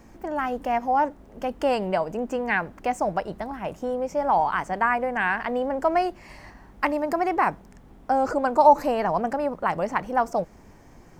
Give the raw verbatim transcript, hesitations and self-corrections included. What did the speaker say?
เป็นไรแกเพราะว่าแกเก่งเดี๋ยวจริงๆอ่ะแกส่งไปอีกตั้งหลายที่ไม่ใช่หรออาจจะได้ด้วยนะอันนี้มันก็ไม่อันนี้มันก็ไม่ได้แบบเออคือมันก็โอเคแต่ว่ามันก็มีหลายบริษัทที่เราส่ง